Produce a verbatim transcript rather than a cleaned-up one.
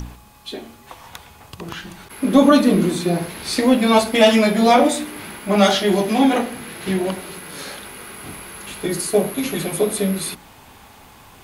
Добрый день, друзья! Сегодня у нас пианино Беларусь. Мы нашли вот номер его четыреста сорок тысяч восемьсот семьдесят.